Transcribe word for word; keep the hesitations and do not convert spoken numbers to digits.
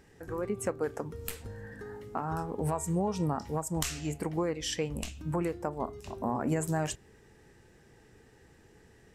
Говорить об этом возможно, возможно, есть другое решение. Более того, я знаю, что